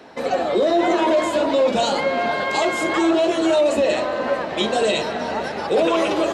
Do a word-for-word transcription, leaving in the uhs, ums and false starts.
大村松さんの歌「熱くなる」に合わせみんなで応援